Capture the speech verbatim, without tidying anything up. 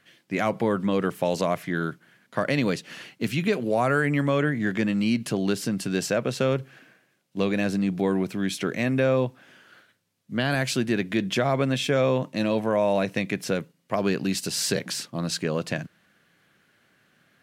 The outboard motor falls off your car. Anyways, if you get water in your motor, you're going to need to listen to this episode. Logan has a new board with Rooster Endo. Matt actually did a good job on the show, and overall, I think it's a probably at least a six on the scale of ten.